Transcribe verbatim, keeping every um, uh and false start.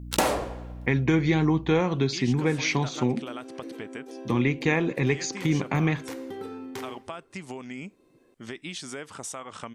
Elle devient l'auteur de ses nouvelles chansons, dans lesquelles elle exprime amertume